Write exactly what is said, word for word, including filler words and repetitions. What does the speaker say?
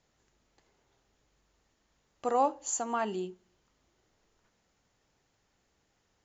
про сомали